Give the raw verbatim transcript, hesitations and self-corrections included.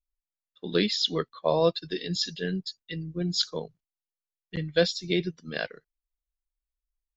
Police were called to the incident in Winscombe and investigated the matter.